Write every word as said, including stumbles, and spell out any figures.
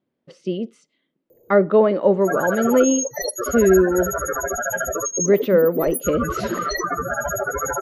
seats are going overwhelmingly to richer white kids.